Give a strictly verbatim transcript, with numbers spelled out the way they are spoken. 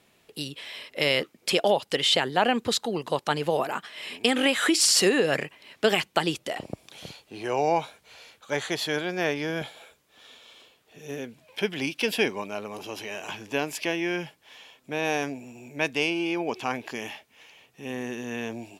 i eh, teaterkällaren på Skolgatan i Vara. En regissör, berätta lite. Ja, regissören är ju eh, publikens ögon, eller vad man ska säga. Den ska ju med, med det i åtanke eh,